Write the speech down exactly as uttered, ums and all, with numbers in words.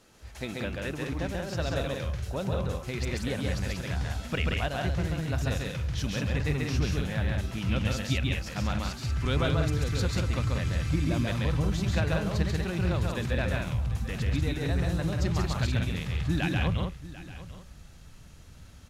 En Cantader Buricada, Salamero. ¿Cuándo? Este viernes treinta. Prepárate para el placer. Sumérgete en el sueño real y no despiertes jamás. Prueba nuestro exótico cóctel y la mejor música lounge electro y house del verano. Despide el verano en la noche más caliente. La Nono.